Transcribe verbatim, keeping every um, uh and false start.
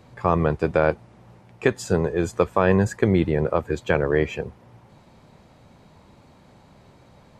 commented that Kitson is the finest comedian of his generation.